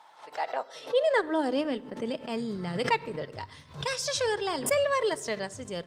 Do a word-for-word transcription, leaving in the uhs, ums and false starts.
കേട്ടോ. ഇനി നമ്മൾ ഒരേ വലുപ്പത്തിൽ എല്ലാതും കട്ട് ചെയ്തെടുക്കുക. കാസ്റ്റർ ഷുഗറിൽ സെൽവാർ ലസ്റ്റർ ഡ്രസ് ചേർത്ത്